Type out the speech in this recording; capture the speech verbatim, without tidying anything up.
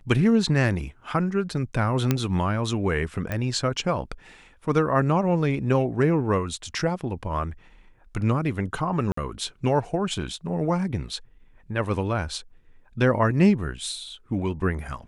But here is Nanny, hundreds and thousands of miles away from any such help, for there are not only no railroads to travel upon, but not even common roads, nor horses, nor wagons. Nevertheless, there are neighbors who will bring help.